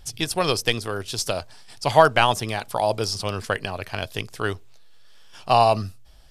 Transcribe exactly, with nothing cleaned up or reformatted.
it's, it's one of those things where it's just a, it's a hard balancing act for all business owners right now to kind of think through. Um,